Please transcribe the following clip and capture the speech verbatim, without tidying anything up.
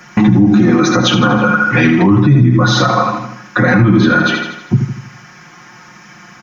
I buchi nella staccionata e i molti vi passavano, creando disagi.